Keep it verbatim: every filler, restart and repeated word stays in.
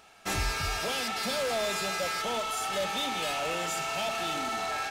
Juan Carlos in the boat, Slovenia is happy.